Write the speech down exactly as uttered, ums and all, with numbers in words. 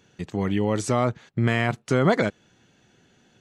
Warriors-zal, mert meg lehet